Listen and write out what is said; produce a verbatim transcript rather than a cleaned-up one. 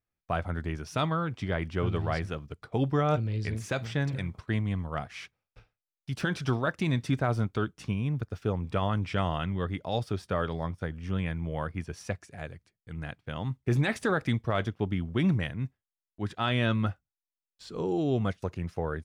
five hundred Days of Summer, G I. Joe, Amazing. The Rise of the Cobra, Amazing. Inception, and Premium Rush. He turned to directing in two thousand thirteen with the film Don John, where he also starred alongside Julianne Moore. He's a sex addict in that film. His next directing project will be Wingmen, which I am so much looking forward